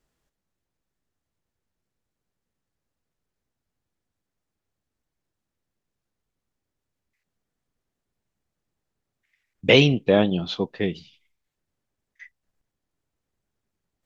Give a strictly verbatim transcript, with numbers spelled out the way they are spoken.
Veinte años, ok.